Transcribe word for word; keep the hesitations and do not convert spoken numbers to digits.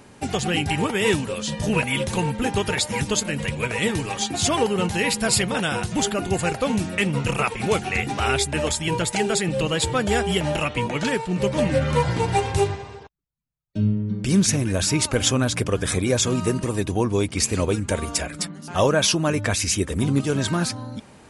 trescientos veintinueve euros. Juvenil completo trescientos setenta y nueve euros. Solo durante esta semana. Busca tu ofertón en Rapimueble. Más de doscientas tiendas en toda España y en rapimueble punto com. Piensa en las seis personas que protegerías hoy dentro de tu Volvo X C noventa Recharge. Ahora súmale casi siete mil millones más